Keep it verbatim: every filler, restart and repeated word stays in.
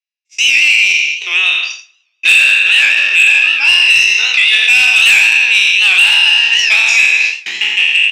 Sí, no, no, no, no,